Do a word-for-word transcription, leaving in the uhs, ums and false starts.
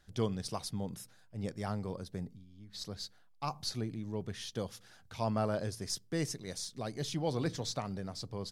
done this last month, and yet the angle has been useless. Absolutely rubbish stuff. Carmella as this, basically, a, like as she was a literal stand-in, I suppose,